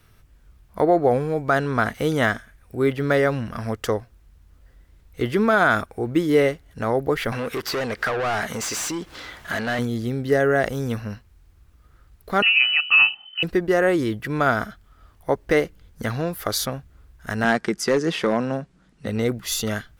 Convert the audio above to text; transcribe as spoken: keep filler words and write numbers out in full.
ɔbɔbɔ wo ho ban ma enya w'edwumayɛ mu ahotɔ. Edwuma a obi yɛ na wɔbɔhwɛ ho etua ne kaw a nsisi anaa nyiyim biara nnyi ho. Kwan nyimpa biara yɛ edwuma a ɔpɛ nya ho mfaso anaa akatua dze hwɛ ɔno na n'ebusua.